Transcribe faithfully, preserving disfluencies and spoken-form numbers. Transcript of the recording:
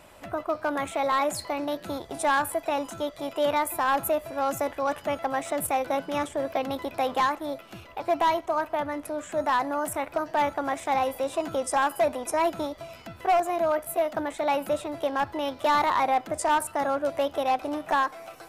को कमर्शलाइज करने की इजाज़त। एल टी ए की तेरह साल से फ्रोजन रोड पर कमर्शल सरगर्मियाँ शुरू करने की तैयारी। इब्तदाई तौर पर मंजूर शुदा नौ सड़कों पर कमर्शलाइजेशन की इजाज़त दी जाएगी। फ्रोजन रोड से कमर्शलाइजेशन के मद में ग्यारह अरब पचास करोड़ रुपए के रेवेन्यू का